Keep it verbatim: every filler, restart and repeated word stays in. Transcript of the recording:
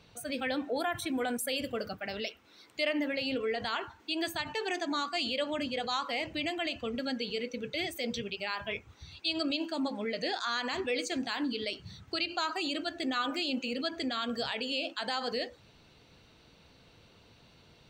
வசதிகளும் ஊராட்சி மூலம் செய்து கொடுக்கப்படவில்லை. திறந்த வெளியில் உள்ளதால் இங்கு சட்டவிரோதமாக இரவோடு இரவாக பிணங்களை கொண்டு வந்து எரித்துவிட்டு சென்று விடுகிறார்கள். இங்கு மின்கம்பம் உள்ளது, ஆனால் வெளிச்சம்தான் இல்லை. குறிப்பாக இருபத்தி நான்கு இன்ட்டு இருபத்தி நான்கு அடியே, அதாவது